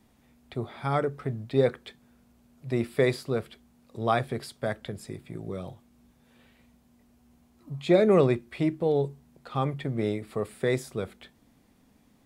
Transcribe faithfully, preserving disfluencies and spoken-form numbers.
to how to predict the facelift life expectancy, if you will. Generally, people come to me for facelift